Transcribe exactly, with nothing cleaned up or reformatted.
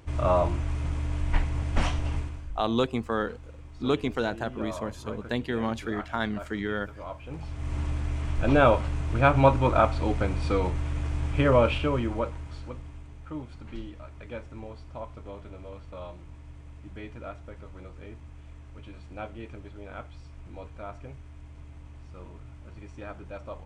Um, uh, looking for looking for that type of resource. So thank you very much for your time and for your options. And now we have multiple apps open. So here I'll show you what what proves to be, I guess, the most talked about and the most um, debated aspect of Windows eight, which is navigating between apps, multitasking. So as you can see, I have the desktop